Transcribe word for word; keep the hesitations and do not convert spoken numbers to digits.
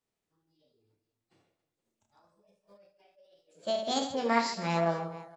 Все песни Маршмеллоу.